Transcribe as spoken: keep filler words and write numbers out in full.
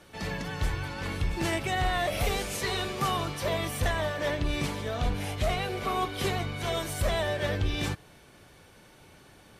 내가 잊지 못할 사랑이여 행복했던 사랑이